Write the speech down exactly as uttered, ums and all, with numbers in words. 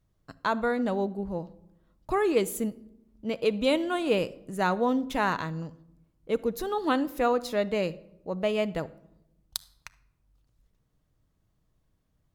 aber na wogu hɔ. Kor yɛ sin, na ebien no yɛ dza wontwaa ano. Ekutu no hɔn fɛw kyerɛ dɛ wɔbɛyɛ dɛw.